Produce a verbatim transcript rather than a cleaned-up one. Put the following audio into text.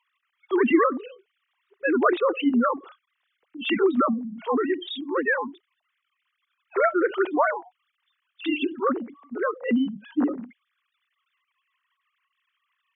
Again, and why not heating up? She goes up for her hips right out. After a quick while, she's just running without any feeling.